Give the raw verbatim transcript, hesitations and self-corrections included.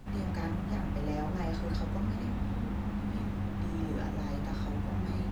เตรียมการทุกอย่างไปแล้วไงคือเขาก็ไม่ได้ไม่ดีหรืออะไรแต่เขาก็ไม่